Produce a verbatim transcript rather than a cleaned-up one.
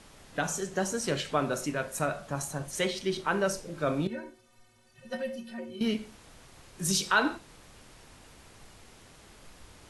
Das ist, das ist ja spannend, dass die das, das tatsächlich anders programmieren, damit die K I sich an